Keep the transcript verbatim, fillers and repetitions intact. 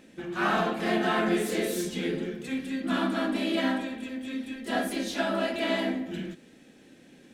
How can I resist you? Mamma mia, does it show again?